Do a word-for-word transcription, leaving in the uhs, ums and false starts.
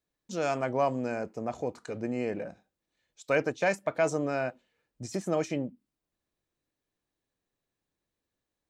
Она главная, это находка Даниэля, что эта часть показана действительно очень